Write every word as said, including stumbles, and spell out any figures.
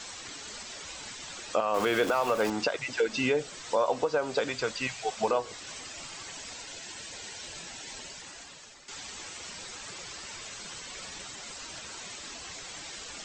Ờ, về Việt Nam là thành Chạy Đi Chờ Chi ấy. Và ông có xem Chạy Đi Chờ Chi một một không?